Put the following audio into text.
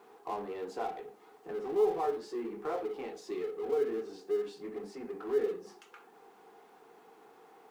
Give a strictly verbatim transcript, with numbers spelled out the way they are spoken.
on the inside. And it's a little hard to see, you probably can't see it, but what it is is there's, you can see the grids